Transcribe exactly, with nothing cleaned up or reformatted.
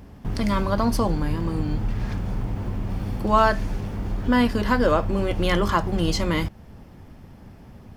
แต่งานมันก็ต้องส่งไหมอะมึงกูว่าไม่คือถ้าเกิดว่ามึงมีงานลูกค้าพรุ่งนี้ใช่ไหม